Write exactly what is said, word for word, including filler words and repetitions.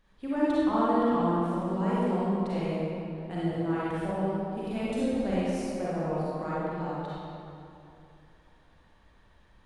He went on and on for the livelong day, and at nightfall he came to a place where there was a bright light.